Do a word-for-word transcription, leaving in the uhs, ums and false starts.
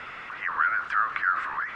You run it through carefully.